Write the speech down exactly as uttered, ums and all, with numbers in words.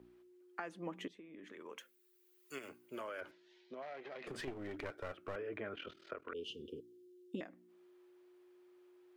as much as he usually would. Mm, no, yeah. No, I, I can see where you get that, but again, it's just a separation. Yeah.